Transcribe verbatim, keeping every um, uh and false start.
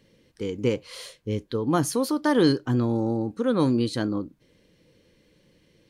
て、で、えっと、まあ、そうそうたる、あの、プロのミュージシャンの